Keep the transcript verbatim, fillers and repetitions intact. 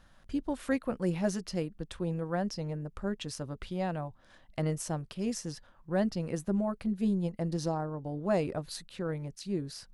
People frequently hesitate between the renting and the purchase of a piano, and in some cases, renting is the more convenient and desirable way of securing its use.